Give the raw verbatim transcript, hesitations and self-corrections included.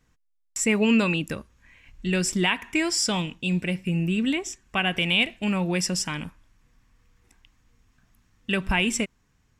Segundo mito. Los lácteos son imprescindibles para tener unos huesos sanos. Los países